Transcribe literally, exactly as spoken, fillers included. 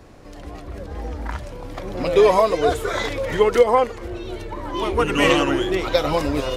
I'm gonna do a hundred with it. You gonna do a hundred? What, what the man? I got a hundred with it.